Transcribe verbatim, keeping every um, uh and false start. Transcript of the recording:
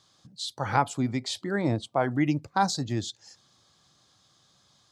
perhaps we've experienced by reading passages